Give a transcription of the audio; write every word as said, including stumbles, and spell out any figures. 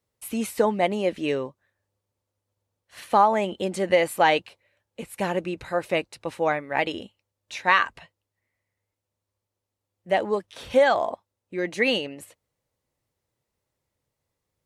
see so many of you falling into this, like, it's got to be perfect before I'm ready trap that will kill your dreams